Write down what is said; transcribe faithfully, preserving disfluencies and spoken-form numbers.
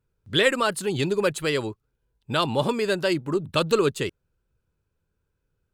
Blade మార్చడం ఎందుకు మర్చిపోయావు? నా మొహం మీదంతా ఇప్పుడు దద్దులు వచ్చాయి.